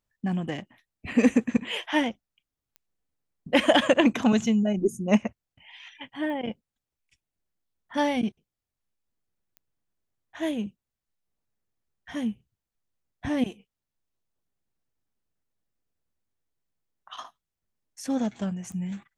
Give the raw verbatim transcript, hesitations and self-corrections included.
なので、はい。かもしれないですね。はい。はい。はい。はい。はい。あ、そうだったんですね。